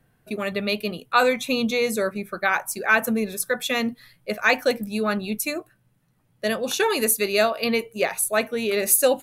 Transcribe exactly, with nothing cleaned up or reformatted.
If you wanted to make any other changes or if you forgot to add something in the description, if I click view on YouTube, then it will show me this video. And it, yes, likely it is still